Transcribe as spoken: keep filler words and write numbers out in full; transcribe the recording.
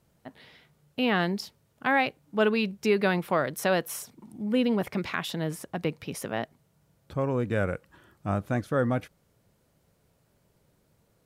And, all right, what do we do going forward? So it's leading with compassion is a big piece of it. Totally get it. Uh, thanks very much.